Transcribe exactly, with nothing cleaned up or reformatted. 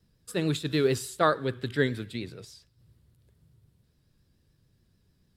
First thing we should do is start with the dreams of Jesus.